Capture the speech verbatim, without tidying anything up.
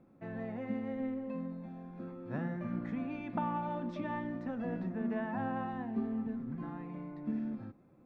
Then creep out gentle at the dead of night.